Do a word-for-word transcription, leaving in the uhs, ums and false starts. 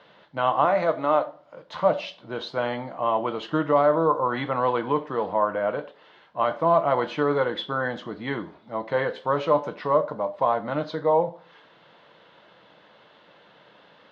Now, I have not touched this thing uh, with a screwdriver or even really looked real hard at it. I thought I would share that experience with you. Okay, it's fresh off the truck about five minutes ago.